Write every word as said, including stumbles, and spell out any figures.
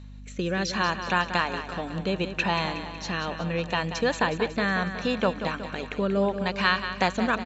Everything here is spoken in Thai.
ศรีราชาตราไก่ของเดวิดแทรนชาวอเมริกันเชื้อสายเวียดนามที่โด่งดังไปทั่วโลกนะคะแต่สำหรับ